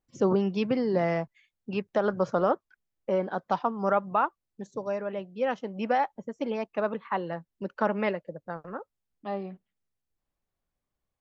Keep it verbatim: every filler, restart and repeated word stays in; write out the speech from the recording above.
سو نجيب ال نجيب ثلاث بصلات، آه، نقطعهم مربع، مش صغير ولا كبير، عشان دي بقى اساس اللي هي الكباب الحله متكرمله كده، فاهمه؟ ايوه.